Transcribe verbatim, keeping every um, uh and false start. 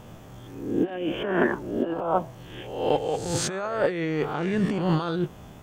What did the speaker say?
O sea, eh, alguien tiró mal